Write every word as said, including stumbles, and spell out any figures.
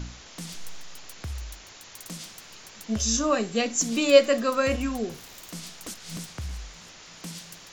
джой я тебе это говорю